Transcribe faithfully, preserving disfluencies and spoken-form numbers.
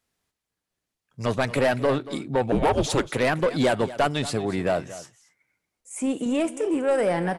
Nos van creando, y vamos creando y adoptando inseguridades. Sí, y este libro de Ana